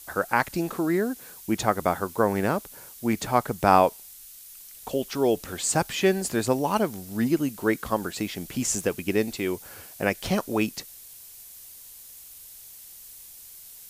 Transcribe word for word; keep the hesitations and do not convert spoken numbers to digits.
her acting career. We talk about her growing up. We talk about cultural perceptions. There's a lot of really great conversation pieces that we get into, and I can't wait